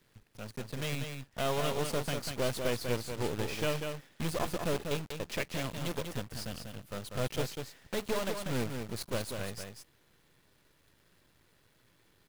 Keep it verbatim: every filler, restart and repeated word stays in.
Sounds good to me. I uh, want to also thank Squarespace for the support of this show. Use offer code I N C at checkout and you'll get ten percent off your first purchase. Make your next move with Squarespace.